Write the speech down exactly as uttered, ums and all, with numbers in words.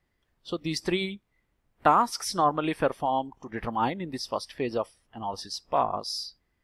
So these three tasks normally performed to determine in this first phase of analysis pass